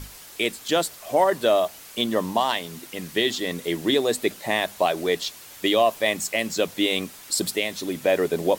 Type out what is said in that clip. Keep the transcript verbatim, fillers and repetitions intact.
it's just hard to, in your mind, envision a realistic path by which the offense ends up being substantially better than what